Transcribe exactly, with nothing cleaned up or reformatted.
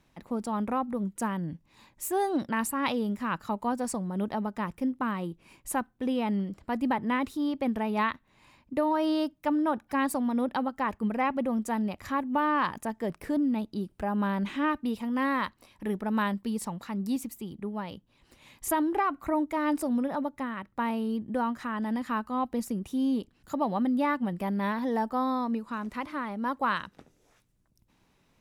โคจรรอบดวงจันทร์ซึ่ง NASA เองค่ะเขาก็จะส่งมนุษย์อวกาศขึ้นไปสับเปลี่ยนปฏิบัติหน้าที่เป็นระยะโดยกำหนดการส่งมนุษย์อวกาศกลุ่มแรกไปดวงจันทร์เนี่ยคาดว่าจะเกิดขึ้นในอีกประมาณห้าปีข้างหน้าหรือประมาณปีสองพันยี่สิบสี่ด้วยสำหรับโครงการส่งมนุษย์อวกาศไปดวงอังคารนั้นนะคะก็เป็นสิ่งที่เขาบอกว่ามันยากเหมือนกันนะแล้วก็มีความท้าทายมากกว่า